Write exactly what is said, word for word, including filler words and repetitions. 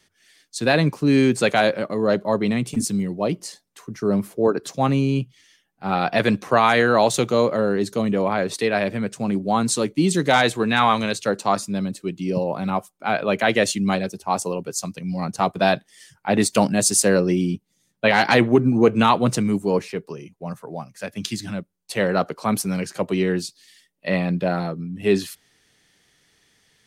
So that includes like I R B nineteen, Zamir White, Jerome Ford at twenty. Uh, Evan Pryor also go or is going to Ohio State. I have him at twenty-one. So like these are guys where now I'm going to start tossing them into a deal, and I'll I, like I guess you might have to toss a little bit something more on top of that. I just don't necessarily like I, I wouldn't would not want to move Will Shipley one for one because I think he's going to tear it up at Clemson the next couple of years, and um, his